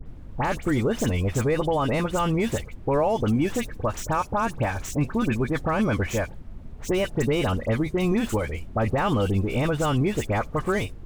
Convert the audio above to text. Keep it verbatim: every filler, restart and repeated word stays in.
Ad-free listening is available on Amazon Music, for all the music plus top podcasts included with your Prime membership. Stay up to date on everything newsworthy by downloading the Amazon Music app for free.